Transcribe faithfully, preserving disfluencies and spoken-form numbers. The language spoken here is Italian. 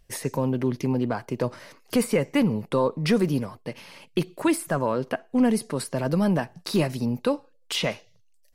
secondo l'ultimo dibattito, che si è tenuto giovedì notte. E questa volta una risposta alla domanda chi ha vinto c'è.